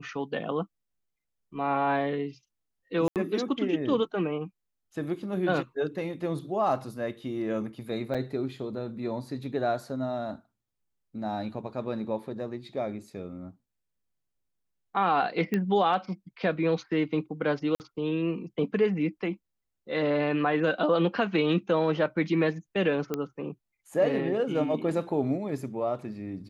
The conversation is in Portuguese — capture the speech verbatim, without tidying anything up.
o show dela. Mas eu, eu escuto que... de tudo também. Você viu que no Rio ah. de Janeiro tem, tem uns boatos, né? Que ano que vem vai ter o show da Beyoncé de graça na, na, em Copacabana, igual foi da Lady Gaga esse ano, né? Ah, esses boatos que a Beyoncé vem pro Brasil, assim, sempre existem. É, mas ela nunca vem, então eu já perdi minhas esperanças, assim. Sério é, mesmo? De... É uma coisa comum esse boato de,